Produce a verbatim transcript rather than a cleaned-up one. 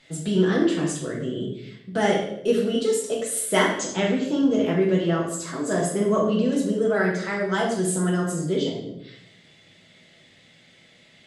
as being untrustworthy. But if we just accept everything that everybody else tells us, then what we do is we live our entire lives with someone else's vision.